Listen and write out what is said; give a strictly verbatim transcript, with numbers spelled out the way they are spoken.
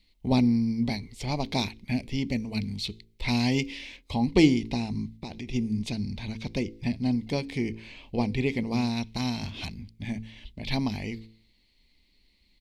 วันแบ่งสภาพอากาศนะฮะที่เป็นวันสุดท้ายของปีตามปฏิทินจันทรคตินะนั่นก็คือวันที่เรียกกันว่าต้าหันนะฮะถ้าหมาย